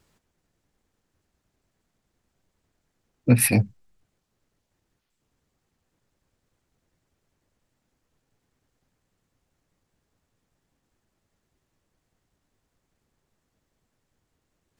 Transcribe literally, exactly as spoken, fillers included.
tout à fait.